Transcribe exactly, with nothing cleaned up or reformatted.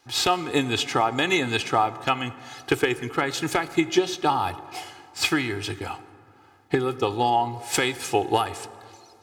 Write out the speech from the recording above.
Some in this tribe, many in this tribe, coming to faith in Christ. In fact, he just died three years ago. He lived a long, faithful life.